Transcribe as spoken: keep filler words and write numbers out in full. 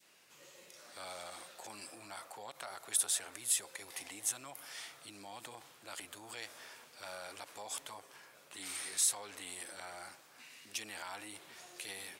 eh, con una quota a questo servizio che utilizzano in modo da ridurre eh, l'apporto di soldi eh, generali che